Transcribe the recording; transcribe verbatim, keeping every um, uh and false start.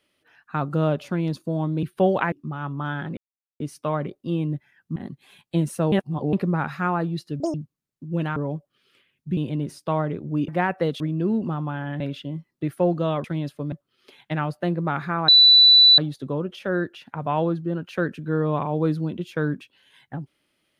how God transformed me before I my mind. It started in man. And so think about how I used to be when I grew being, and it started with I got that renewed my mind before God transformed me. And I was thinking about how I, I used to go to church. I've always been a church girl. I always went to church. I'm